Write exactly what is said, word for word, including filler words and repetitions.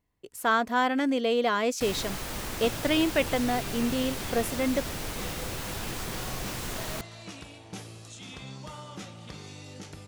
സാധാരണ നിലയിലായശേഷം എത്രയും പെട്ടെന്ന് ഇന്ത്യയിൽ പ്രസിഡന്റ്